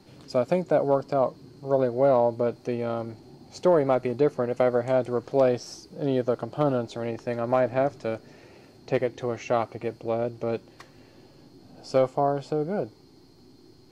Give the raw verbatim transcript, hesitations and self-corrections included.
So I think that worked out really well, but the um, story might be different if I ever had to replace any of the components or anything. I might have to take it to a shop to get bled, but so far so good.